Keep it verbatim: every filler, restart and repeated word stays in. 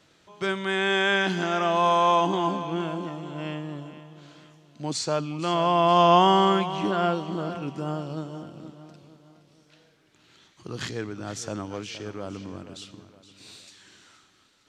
به محراب مصلا گردد. خدا خیر بده. حسن آقا رو شعر رو علم من رسول.